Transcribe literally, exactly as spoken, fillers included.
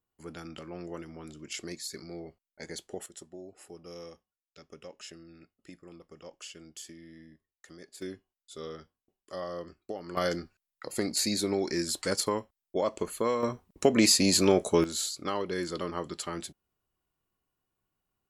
rather than the long running ones, which makes it more, I guess, profitable for the the production people on the production to commit to. So um bottom line, I think seasonal is better. What I prefer, probably seasonal, because nowadays I don't have the time to